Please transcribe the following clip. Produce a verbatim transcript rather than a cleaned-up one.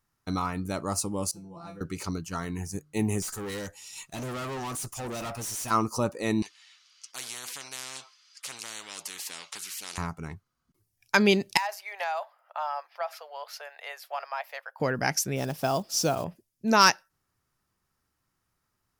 my mind that Russell Wilson will ever become a Giant in his, in his career. And whoever wants to pull that up as a sound clip in a year from now can very well do so, because it's not happening. I mean, as you know, um, Russell Wilson is one of my favorite quarterbacks in the N F L, so not